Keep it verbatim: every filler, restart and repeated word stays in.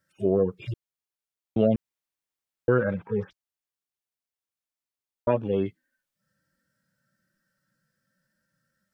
for one, and of course, broadly